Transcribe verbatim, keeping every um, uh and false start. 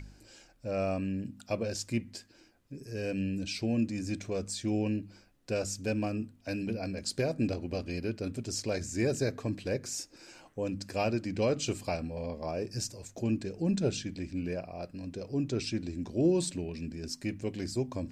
Ähm, aber es gibt ähm, schon die Situation, dass wenn man ein, mit einem Experten darüber redet, dann wird es gleich sehr, sehr komplex. Und gerade die deutsche Freimaurerei ist aufgrund der unterschiedlichen Lehrarten und der unterschiedlichen Großlogen, die es gibt, wirklich so komplex,